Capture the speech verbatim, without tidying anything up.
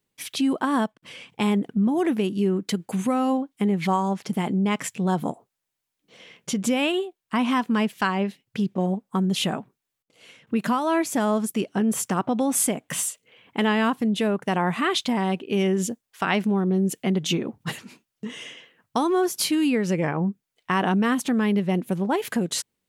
lift you up and motivate you to grow and evolve to that next level. Today, I have my five people on the show. We call ourselves the Unstoppable Six, and I often joke that our hashtag is five Mormons and a Jew. Almost two years ago, at a mastermind event for the Life Coach,